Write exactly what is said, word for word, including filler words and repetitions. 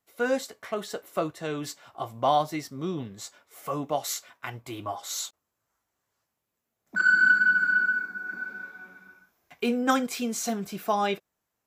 first close-up photos of Mars's moons, Phobos and Deimos. In nineteen seventy-five,